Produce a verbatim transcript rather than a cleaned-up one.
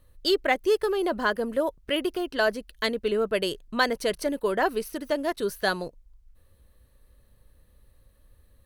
ఈ ప్రత్యేకమైన భాగంలో ప్రిడికేట్ లాజిక్ అని పిలువబడే మన చర్చను కూడా విస్తృతంగా చూస్తాము.